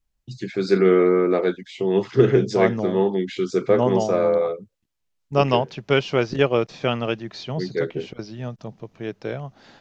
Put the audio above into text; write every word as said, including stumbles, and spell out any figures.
qui faisait le, la réduction Ah non, directement, donc je sais pas non, comment non, non. ça. Non, Ok, non, tu peux choisir euh, de faire une réduction, c'est toi qui ok, choisis en tant que propriétaire.